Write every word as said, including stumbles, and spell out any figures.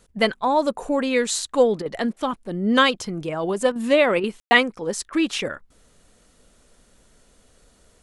Then all the courtiers scolded and thought the nightingale was a very thankless creature.